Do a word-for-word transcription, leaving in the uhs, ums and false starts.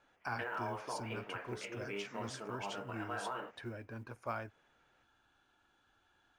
Active symmetrical stretch was first used to identify